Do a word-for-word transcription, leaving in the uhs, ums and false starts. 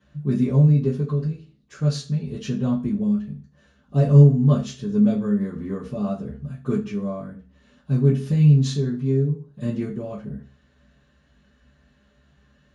With the only difficulty, trust me, it should not be wanting. I owe much to the memory of your father, my good Gerard. I would fain serve you and your daughter.